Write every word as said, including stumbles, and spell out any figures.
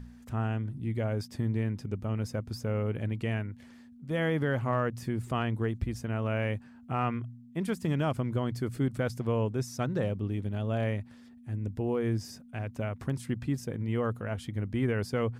time you guys tuned in to the bonus episode. And again, very, very hard to find great pizza in L A. Um, interesting enough, I'm going to a food festival this Sunday, I believe, in L A, and the boys at uh, Prince Street Pizza in New York are actually going to be there. So